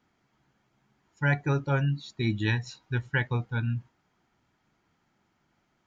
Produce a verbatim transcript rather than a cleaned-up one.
Freckleton stages, the Freckleton